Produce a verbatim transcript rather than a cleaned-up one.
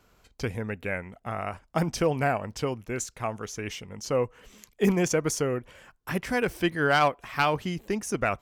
to him again uh, until now, until this conversation. And so in this episode, I try to figure out how he thinks about